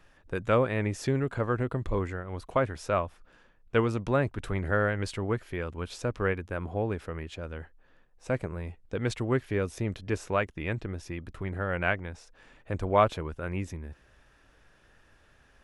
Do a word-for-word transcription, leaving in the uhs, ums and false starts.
that though Annie soon recovered her composure and was quite herself, there was a blank between her and Mister Wickfield which separated them wholly from each other. Secondly, that Mister Wickfield seemed to dislike the intimacy between her and Agnes, and to watch it with uneasiness.